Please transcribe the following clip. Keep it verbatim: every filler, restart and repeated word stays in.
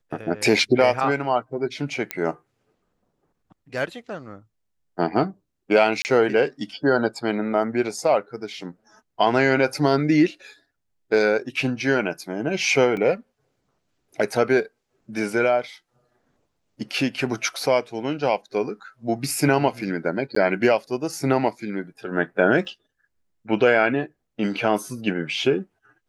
Ha, Ee, teşkilatı Reha benim arkadaşım çekiyor. gerçekten mi? Hı hı. Yani Te- şöyle iki yönetmeninden birisi arkadaşım. Ana yönetmen değil, e, ikinci yönetmeni. Şöyle, e tabii diziler iki iki buçuk saat olunca haftalık. Bu bir Hı sinema hı. filmi demek. Yani bir haftada sinema filmi bitirmek demek. Bu da yani imkansız gibi bir şey.